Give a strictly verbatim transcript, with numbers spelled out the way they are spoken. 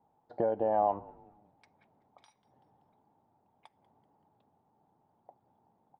go down.